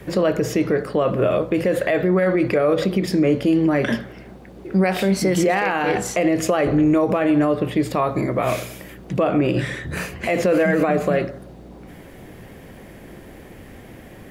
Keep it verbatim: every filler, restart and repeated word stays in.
It's like a secret club though, because everywhere we go, she keeps making like references. Yeah, to and it's like nobody knows what she's talking about but me. And so everybody's like,